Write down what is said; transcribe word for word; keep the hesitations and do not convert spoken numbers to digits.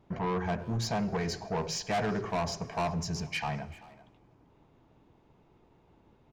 The emperor had Wu Sangui's corpse scattered across the provinces of China.